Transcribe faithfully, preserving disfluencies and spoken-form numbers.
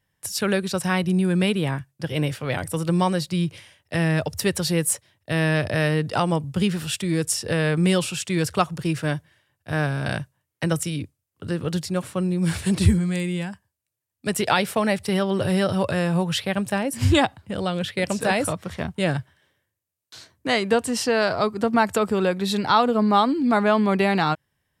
Het zo leuk is dat hij die nieuwe media erin heeft verwerkt. Dat het een man is die uh, op Twitter zit, uh, uh, allemaal brieven verstuurt, uh, mails verstuurt, klachtbrieven. Uh, en dat hij, wat doet hij nog voor nieuwe, nieuwe media? Met die iPhone heeft hij heel, heel uh, hoge schermtijd. Ja, heel lange schermtijd. Grappig, ja. Ja. Nee, dat is uh, ook dat maakt het ook heel leuk. Dus een oudere man, maar wel een moderne ouder.